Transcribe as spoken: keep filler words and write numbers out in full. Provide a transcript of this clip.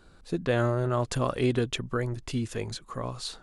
Sit down and I'll tell Ada to bring the tea things across.